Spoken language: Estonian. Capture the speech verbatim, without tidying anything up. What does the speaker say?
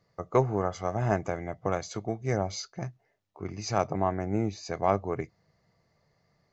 Aga kõhurasva vähendamine pole sugugi raske, kui lisad oma menüüsse valgurikke.